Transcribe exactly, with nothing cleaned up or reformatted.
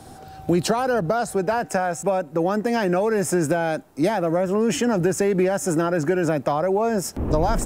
We tried our best with that test, but the one thing I noticed is that, yeah, the resolution of this A B S is not as good as I thought it was. The left